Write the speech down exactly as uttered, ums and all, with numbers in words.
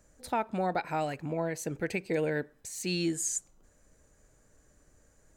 We'll talk more about how like Morris in particular sees